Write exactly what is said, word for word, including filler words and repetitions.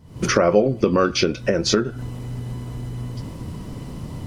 "Travel," the merchant answered.